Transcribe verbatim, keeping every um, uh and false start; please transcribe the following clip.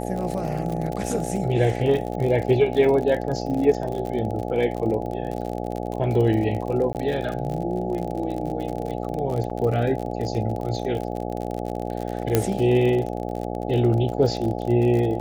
se me afadan, una cosa así. Mira que, mira que yo llevo ya casi diez años viviendo fuera de Colombia. Y cuando vivía en Colombia era muy, muy, muy, muy como esporádico que hacían un concierto. Creo sí. que el único así que,